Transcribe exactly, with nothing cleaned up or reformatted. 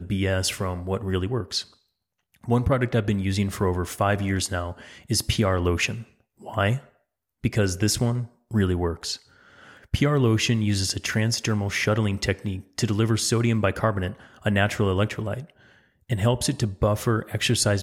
B S from what really works. One product I've been using for over five years now is P R Lotion. Why? Because this one really works. P R Lotion uses a transdermal shuttling technique to deliver sodium bicarbonate, a natural electrolyte, and helps it to buffer exercise